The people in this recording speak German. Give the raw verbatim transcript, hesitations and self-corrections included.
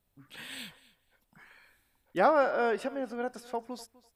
Ja, aber äh, ich habe mir so gedacht, dass V Plus